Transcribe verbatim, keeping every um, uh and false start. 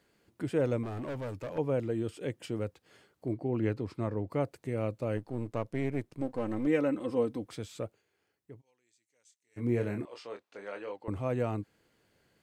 kyselemään ovelta ovelle, jos eksyvät, kun kuljetusnaru katkeaa tai kuntapiirit mukana mielenosoituksessa ja poliisi käskee mielenosoittajajoukon hajaan.